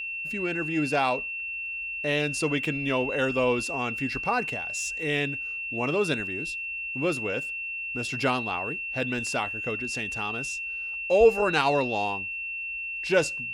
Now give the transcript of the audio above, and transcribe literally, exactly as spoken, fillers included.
a few interviews out, and so we can, you know, air those on future podcasts. And one of those interviews was with Mister John Lowry, head men's soccer coach at Saint Thomas. Over an hour long, just